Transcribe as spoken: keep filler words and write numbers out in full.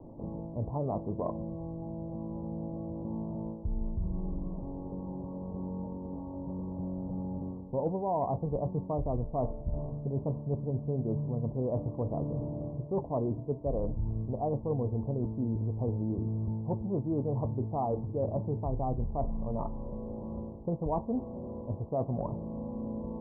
and time lapse as well. Well, overall, I think the S S five thousand Plus did some significant changes when compared to S S four thousand. The build quality is a bit better, and the added firmware in ten eighty p is repetitively used. I hope this review is going to help decide if you get S S five thousand Plus or not. Thanks for watching, and subscribe for more.